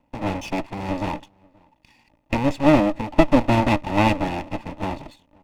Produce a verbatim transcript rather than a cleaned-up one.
eventually find out. In this way, you can quickly build up a library of different poses.